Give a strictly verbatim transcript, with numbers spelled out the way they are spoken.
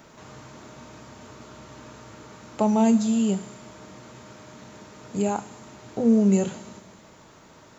помоги я умер